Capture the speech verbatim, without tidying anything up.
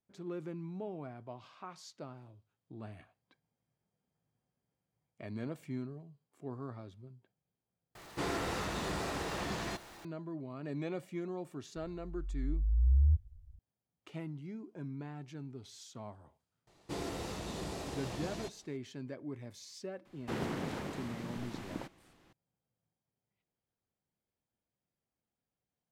to live in Moab, a hostile land. And then a funeral for her husband, number one, and then a funeral for son number two. Can you imagine the sorrow, the devastation that would have set in to Naomi's life?